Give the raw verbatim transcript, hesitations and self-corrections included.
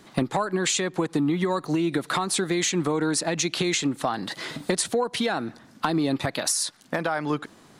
In partnership with the New York League of Conservation Voters Education Fund. It's four p m I'm Ian Pickus. And I'm Luke.